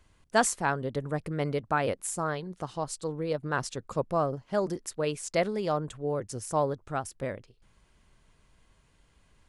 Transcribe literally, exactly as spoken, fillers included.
Thus founded and recommended by its sign, the hostelry of Master Cropole held its way steadily on towards a solid prosperity.